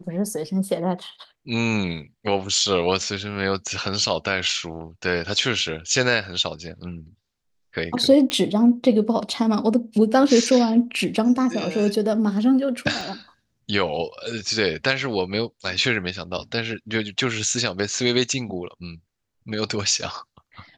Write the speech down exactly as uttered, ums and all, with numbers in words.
不是随身携带的。嗯，我不是，我随身没有很少带书，对，它确实现在很少见。嗯，可以哦，可以。所以纸张这个不好拆吗？我都我当时说完纸张大小的时候，觉得马上就出来了。有，呃，对，但是我没有，哎，确实没想到，但是就就就是思想被思维被禁锢了，嗯，没有多想。